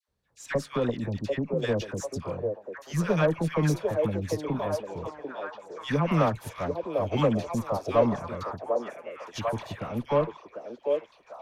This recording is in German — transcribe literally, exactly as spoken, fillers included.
sexuelle Identitäten wertschätzen soll. Diese Haltung von Betroffenen bis zum Ausbruch. Wir haben nachgefragt, warum er mit uns zusammenarbeitet. Die schriftliche Antwort: